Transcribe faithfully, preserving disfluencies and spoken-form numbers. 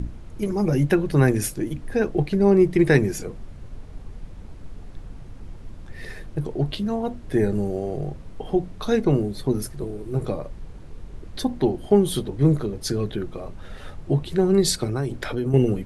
今まだ行ったことないんですけど、一回沖縄に行ってみたいんですよ。なんか沖縄って、あの、北海道もそうですけど、なんか、ちょっと本州と文化が違うというか、沖縄にしかない食べ物もいっ